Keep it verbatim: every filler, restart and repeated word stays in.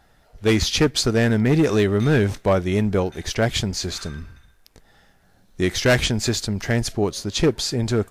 These chips are then immediately removed by the inbuilt extraction system. The extraction system transports the chips into a